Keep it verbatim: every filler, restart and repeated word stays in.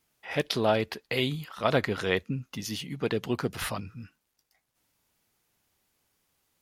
Headlight-A Radargeräten, die sich über der Brücke befanden.